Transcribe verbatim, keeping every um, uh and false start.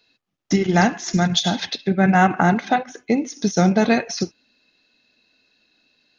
Die Landsmannschaft übernahm anfangs insbesondere so